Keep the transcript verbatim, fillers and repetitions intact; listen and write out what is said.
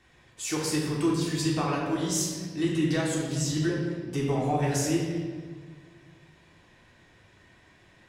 Sur ces photos diffusées par la police, les dégâts sont visibles, des bancs renversés,